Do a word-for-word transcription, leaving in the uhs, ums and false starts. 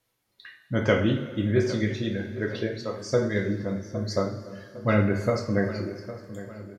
Notably, he investigated the claims of Samuel Ethan Thompson, one of the first conductors.